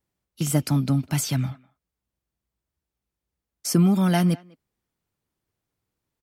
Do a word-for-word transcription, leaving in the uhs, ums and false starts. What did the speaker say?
Ils attendent donc patiemment. Ce mourant-là n'est